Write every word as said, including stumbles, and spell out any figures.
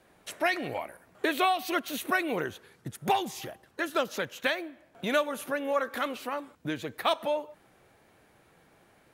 Spring water. There's all sorts of spring waters. It's bullshit. There's no such thing. You know where spring water comes from? There's a couple